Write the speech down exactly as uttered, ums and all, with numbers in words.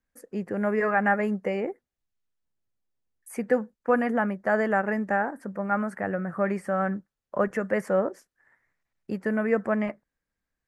y tu novio gana veinte, si tú pones la mitad de la renta, supongamos que a lo mejor y son ocho pesos, y tu novio pone